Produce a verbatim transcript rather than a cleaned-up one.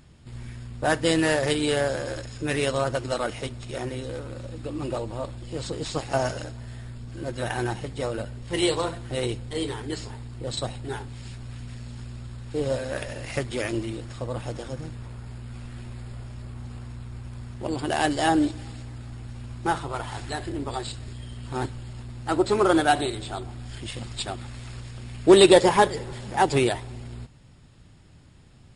بعدين هي مريضة لا تقدر الحج، يعني من قلبها يصح ندفع عنها حجة ولا فريضة؟ اي اي نعم يصح يصح نعم. حجة عندي خبر أحد أخذها؟ والله الآن الآن ما خبر أحد، لكن ينبغى ها أقول تمرنا بعدين إن شاء الله إن شاء الله إن شاء الله. واللي قلت أحد عطه إياه.